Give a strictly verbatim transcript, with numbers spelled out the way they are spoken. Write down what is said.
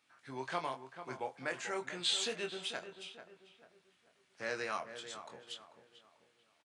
who will come up with what Metro consider themselves. There they are, of course.